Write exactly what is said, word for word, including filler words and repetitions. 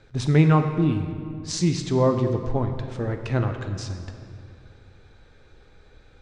This may not be. Cease to argue the point, for I cannot consent.